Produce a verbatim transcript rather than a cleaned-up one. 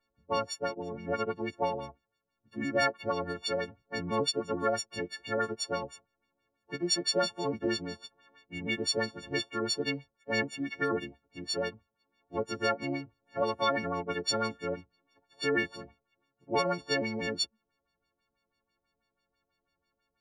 Thoughts that will inevitably fall. Do that, Kelleher said, and most of the rest takes care of itself. To be successful in business, you need a sense of historicity and futurity, he said. What does that mean? Hell if I know, but it sounds good. Seriously, what I'm saying is,